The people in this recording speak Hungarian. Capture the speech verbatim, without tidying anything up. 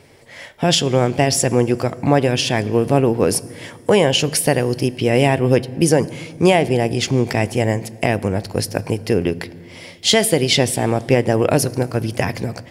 Hasonlóan persze mondjuk a magyarságról valóhoz olyan sok sztereotípia járul, hogy bizony nyelvileg is munkát jelent elvonatkoztatni tőlük. Se szeri, se száma például azoknak a vitáknak,